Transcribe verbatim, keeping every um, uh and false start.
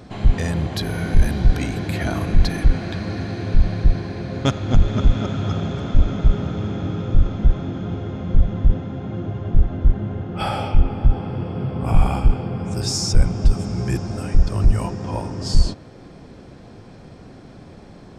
Enter and be counted. Ah, the scent of midnight on your pulse.